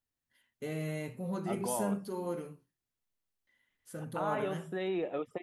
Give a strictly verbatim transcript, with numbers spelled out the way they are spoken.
É, com Rodrigo Agora. Santoro. Ah, Santoro, eu né? sei, eu sei